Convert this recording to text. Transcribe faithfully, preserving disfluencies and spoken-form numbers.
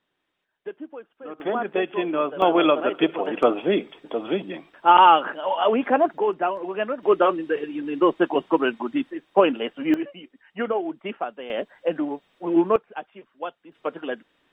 The people expressed... No, twenty thirteen, there was no will of the people. It was rigged. It was rigging. Ah, we cannot go down. We cannot go down in, the, in, in those circles, Comrade Good. It's, it's pointless. You, you know, we differ there, and we, we will not achieve what this particular